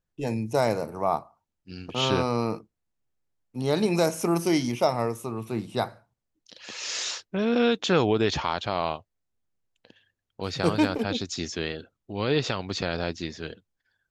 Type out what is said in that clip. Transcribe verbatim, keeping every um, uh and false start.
现在的是吧？嗯，是，嗯，年龄在四十岁以上还是四十岁以下？呃，这我得查查啊，我想想他是几岁了，我也想不起来他几岁了。